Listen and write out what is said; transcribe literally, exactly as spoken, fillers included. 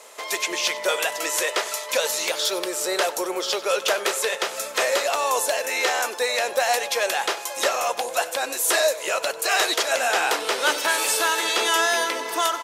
Dikmişik dövlətimizi, göz yaşımız ilə qurmuşuq ölkəmizi. Ey Azəriyəm deyəndə ərik elə, ya bu vətəni sev ya da tərk elə. Vətən sənin